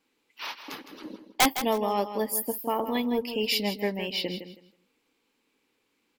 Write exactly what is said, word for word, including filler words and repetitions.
Ethnologue lists the following location information.